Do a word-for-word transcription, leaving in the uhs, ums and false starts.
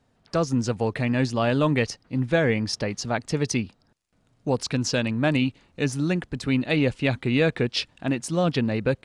Dozens of volcanoes lie along it, in varying states of activity. What's concerning many is the link between Eyjafjallajökull and its larger neighbour